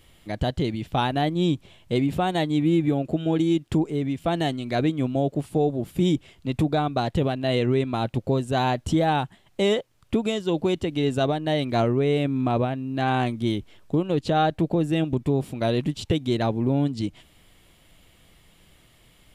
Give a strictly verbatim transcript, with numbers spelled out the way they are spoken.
nga tate ebifaananyi ebifaananyi biibyo nkumuliitu ebifaananyi nga binyuma okufa obufi ne tugamba ate bannaye Rwema atukoze atya e tugenza okwetegereza bannaye nga Rwema bannange ku luno kyatukoze mbutuufu nga tetukitegeera bulungi